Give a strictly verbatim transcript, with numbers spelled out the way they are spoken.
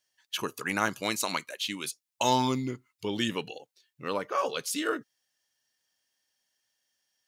She scored thirty-nine points, something like that. She was unbelievable. And we we're like, oh, let's see her.